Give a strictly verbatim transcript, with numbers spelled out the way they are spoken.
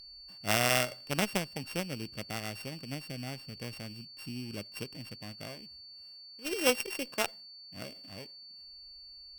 Euh, comment ça fonctionne, les préparations? Comment ça marche, mettons, sans du petit ou la petite, on ne sait pas encore? Oui, je sais c'est quoi. Oui, oui.